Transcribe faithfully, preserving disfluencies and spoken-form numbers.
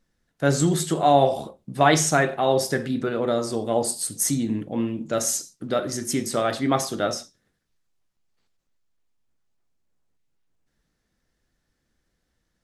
Versuchst du auch Weisheit aus der Bibel oder so rauszuziehen, um das, da- diese Ziele zu erreichen? Wie machst du das?